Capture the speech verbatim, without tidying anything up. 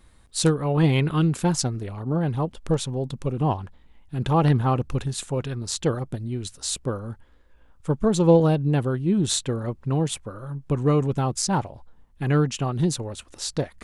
Sir Owain unfastened the armor and helped Percival to put it on, and taught him how to put his foot in the stirrup and use the spur. For Percival had never used stirrup nor spur, but rode without saddle, and urged on his horse with a stick.